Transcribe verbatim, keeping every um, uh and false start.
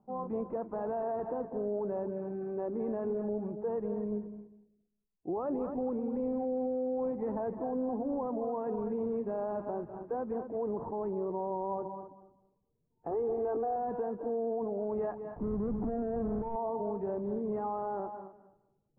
بك فلا تكونن من الممترين ولكل وجهة هو موليها فاستبقوا الخيرات أينما تكونوا يأتي بكم الله جميعا